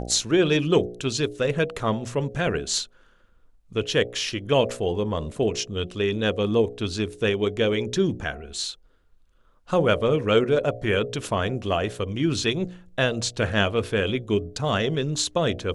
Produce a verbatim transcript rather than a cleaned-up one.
gifts really looked as if they had come from Paris. The checks she got for them, unfortunately, never looked as if they were going to Paris. However, Rhoda appeared to find life amusing and to have a fairly good time in spite of